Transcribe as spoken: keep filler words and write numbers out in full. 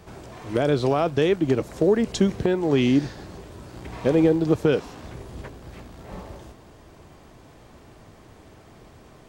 And that has allowed Dave to get a forty-two pin lead heading into the fifth.